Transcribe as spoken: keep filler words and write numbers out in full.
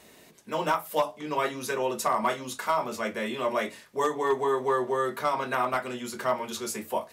No, not fuck. You know, I use that all the time. I use commas like that. You know, I'm like, word, word, word, word, word, comma. Now I'm not going to use a comma. I'm just going to say fuck.